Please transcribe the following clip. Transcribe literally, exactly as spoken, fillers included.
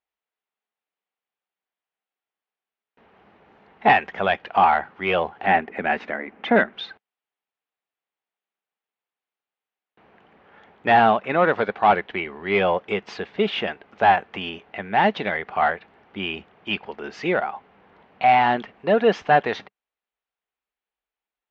and collect our real and imaginary terms. Now, in order for the product to be real, it's sufficient that the imaginary part be equal to zero. And notice that there's